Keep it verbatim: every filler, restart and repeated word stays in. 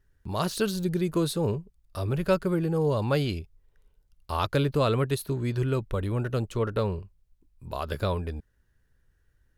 Masters degree కోసం అమెరికాకు వెళ్లిన ఓ అమ్మాయి ఆకలితో అలమటిస్తూ వీధుల్లో పడి ఉండటం చూడటం బాధగా ఉండింది.